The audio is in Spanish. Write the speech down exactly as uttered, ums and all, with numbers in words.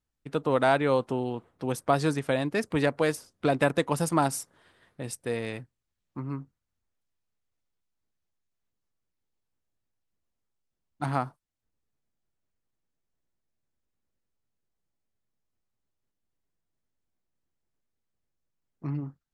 poquito tu horario, tu, tu espacios diferentes, pues ya puedes plantearte cosas más, este, ujú, ajá, ujú.